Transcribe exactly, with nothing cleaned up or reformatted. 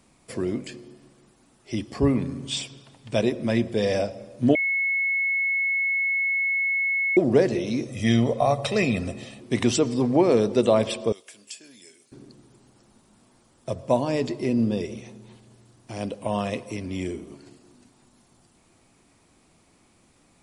fruit, he prunes, that it may bear more. Already you are clean because of the word that I've spoken to you. Abide in me, and I in you.